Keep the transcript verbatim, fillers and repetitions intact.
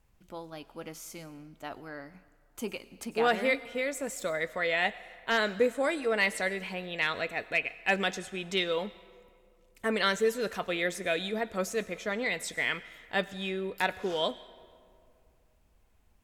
people like would assume that we're to get together. Well, here here's a story for you. Um, before you and I started hanging out, like like as much as we do. I mean, honestly, this was a couple years ago. You had posted a picture on your Instagram of you at a pool.